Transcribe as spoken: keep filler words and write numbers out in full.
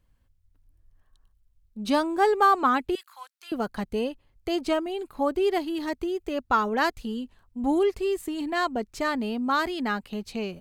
જંગલમાં માટી ખોદતી વખતે તે જમીન ખોદી રહી હતી તે પાવડાથી ભૂલથી સિંહના બચ્ચાને મારી નાખે છે.